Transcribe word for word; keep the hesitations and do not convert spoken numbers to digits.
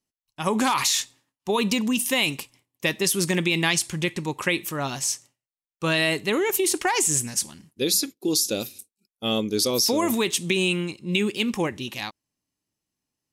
Oh gosh, boy did we think that this was going to be a nice, predictable crate for us. But there were a few surprises in this one. There's some cool stuff. Um, there's also... Four of which being new import decal.